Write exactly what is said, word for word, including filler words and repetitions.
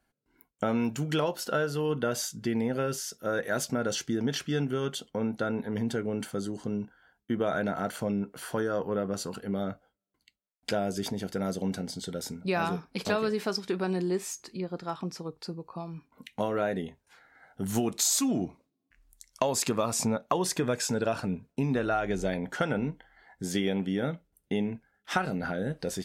Ähm, du glaubst also, dass Daenerys äh, erstmal das Spiel mitspielen wird und dann im Hintergrund versuchen, über eine Art von Feuer oder was auch immer, da sich nicht auf der Nase rumtanzen zu lassen. Ja, also, ich glaube, okay. sie versucht über eine List ihre Drachen zurückzubekommen. Alrighty. Wozu ausgewachsene, ausgewachsene Drachen in der Lage sein können, sehen wir in Harrenhal, das sich